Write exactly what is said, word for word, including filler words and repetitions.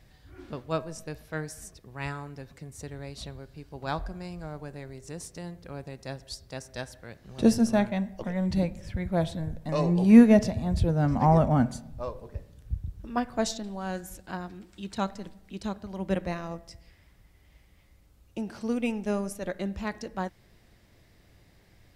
But what was the first round of consideration? Were people welcoming, or were they resistant, or they're just des desperate? Just a second. Okay. We're going to take three questions, and oh, then okay. you get to answer them all at once. Oh, okay. My question was, um, you talked to, you talked a little bit about including those that are impacted by